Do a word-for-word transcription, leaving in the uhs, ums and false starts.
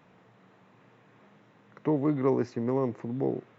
кто выиграл эси милан футбол?